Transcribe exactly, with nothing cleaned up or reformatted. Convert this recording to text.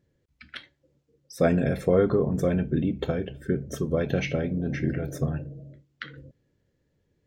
Seine Erfolge und seine Beliebtheit führten zu weiter steigenden Schülerzahlen.